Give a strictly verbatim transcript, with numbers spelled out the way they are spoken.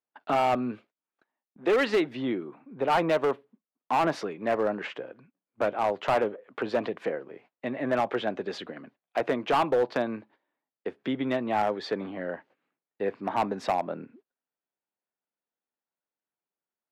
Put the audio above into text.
Um, there is a view that I never, honestly, never understood, but I'll try to present it fairly, and, and then I'll present the disagreement. I think John Bolton, if Bibi Netanyahu was sitting here, if Mohammed bin Salman